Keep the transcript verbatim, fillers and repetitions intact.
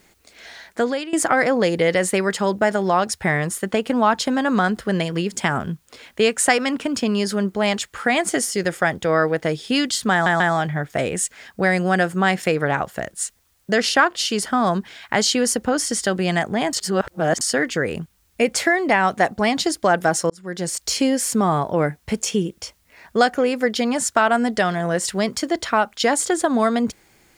The ladies are elated as they were told by the Logs parents that they can watch him in a month when they leave town. The excitement continues when Blanche prances through the front door with a huge smile on her face, wearing one of my favorite outfits. They're shocked she's home, as she was supposed to still be in Atlanta to a surgery. It turned out that Blanche's blood vessels were just too small, or petite. Luckily, Virginia's spot on the donor list went to the top just as a Mormon